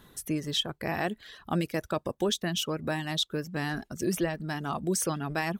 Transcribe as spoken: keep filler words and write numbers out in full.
tíz is akár, amiket kap a postán sorbaállás közben, az üzletben, a buszon, a bárhol,